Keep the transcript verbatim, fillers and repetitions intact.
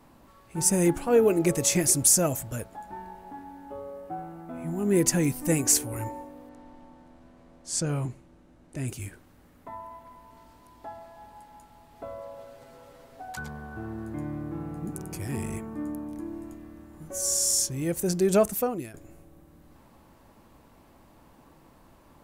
He said he probably wouldn't get the chance himself, but he wanted me to tell you thanks for him. So, thank you. Okay. Let's see if this dude's off the phone yet.